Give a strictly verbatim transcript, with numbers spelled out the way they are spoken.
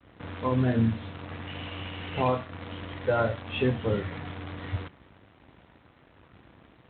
omens, thought the shepherd.